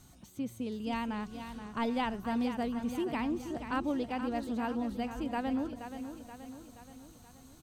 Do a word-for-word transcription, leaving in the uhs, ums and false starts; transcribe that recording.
siciliana al llarg de més de vint-i-cinc anys, ha publicat diversos àlbums d'èxit, ha venut